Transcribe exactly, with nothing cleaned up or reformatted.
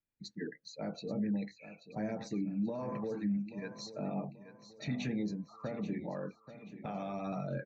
experience. Absolutely. I mean, like, I absolutely loved working with kids. Uh, teaching is incredibly hard. Uh,